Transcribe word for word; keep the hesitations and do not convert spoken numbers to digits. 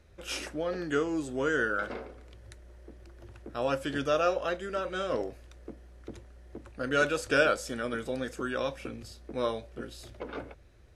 Which one goes where? How I figured that out, I do not know. Maybe I just guess, you know, there's only three options. Well, there's